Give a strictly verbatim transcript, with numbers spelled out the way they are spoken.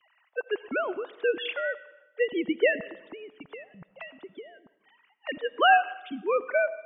But the smell was so sharp that he began to sneeze again and again. And at last he woke up